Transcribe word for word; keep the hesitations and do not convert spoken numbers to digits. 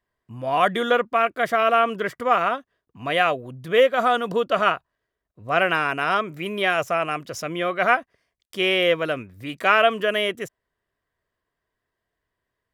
माड्युलर्पाकशालां दृष्ट्वा मया उद्वेगः अनुभूतः, वर्णानां विन्यासानां च संयोगः केवलं विकारं जनयति।